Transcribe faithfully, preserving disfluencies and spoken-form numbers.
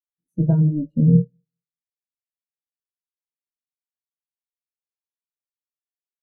estudar muito, né?